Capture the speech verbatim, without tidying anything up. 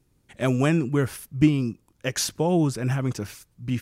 And when we're f- being exposed and having to f- be